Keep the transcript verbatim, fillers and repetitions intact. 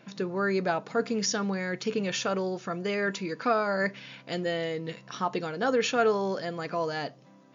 have to worry about parking somewhere, taking a shuttle from there to your car, and then hopping on another shuttle, and like all that